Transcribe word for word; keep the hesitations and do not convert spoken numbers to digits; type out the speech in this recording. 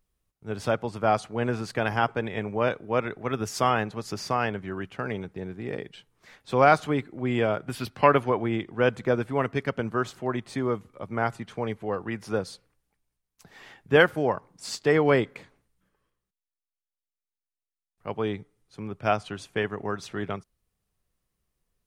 And the disciples have asked, when is this going to happen, and what what are, what are the signs? What's the sign of your returning at the end of the age? So last week, we uh, this is part of what we read together. If you want to pick up in verse forty-two of, of Matthew twenty-four, it reads this. Therefore, stay awake. Probably some of the pastor's favorite words to read on.